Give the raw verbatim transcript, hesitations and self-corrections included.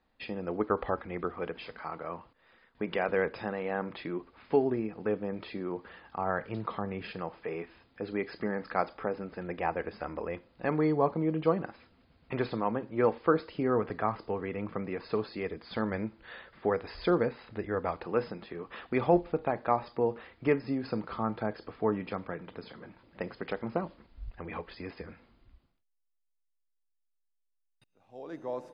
in the Wicker Park neighborhood of Chicago. We gather at ten a.m. to fully live into our incarnational faith as we experience God's presence in the gathered assembly, and we welcome you to join us. In just a moment, you'll first hear with the gospel reading from the associated sermon for the service that you're about to listen to. We hope that that gospel gives you some context before you jump right into the sermon. Thanks for checking us out, and we hope to see you soon. The Holy Gospel